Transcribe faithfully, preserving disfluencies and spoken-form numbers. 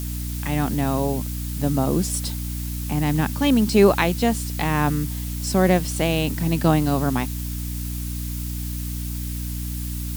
I don't know the most, and I'm not claiming to. I just am sort of saying, kind of going over my